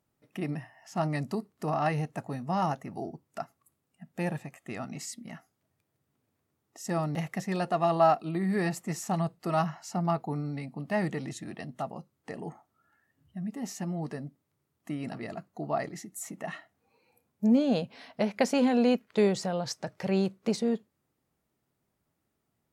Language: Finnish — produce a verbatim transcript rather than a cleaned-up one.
sangen tuttua aihetta kuin vaativuutta ja perfektionismia. Se on ehkä sillä tavalla lyhyesti sanottuna sama kuin, niin kuin täydellisyyden tavoittelu. Ja miten sä muuten, Tiina, vielä kuvailisit sitä? Niin, ehkä siihen liittyy sellaista kriittisyyttä